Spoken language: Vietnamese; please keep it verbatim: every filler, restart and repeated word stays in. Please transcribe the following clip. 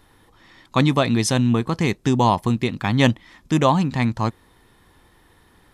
Có như vậy người dân mới có thể từ bỏ phương tiện cá nhân, từ đó hình thành thói